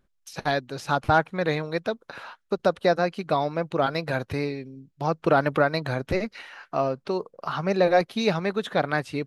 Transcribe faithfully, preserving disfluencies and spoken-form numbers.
शायद सात आठ में रहे होंगे तब। तो तब क्या था कि गांव में पुराने घर थे, बहुत पुराने पुराने घर थे। अ, तो हमें लगा कि हमें कुछ करना चाहिए,